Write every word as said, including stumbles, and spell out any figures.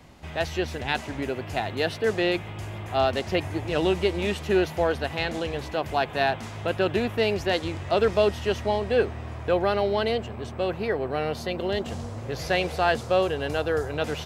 That's just an attribute of a cat. Yes, they're big. Uh, they take you know, a little getting used to as far as the handling and stuff like that, but they'll do things that you, other boats just won't do. They'll run on one engine. This boat here would run on a single engine. This same size boat and another, another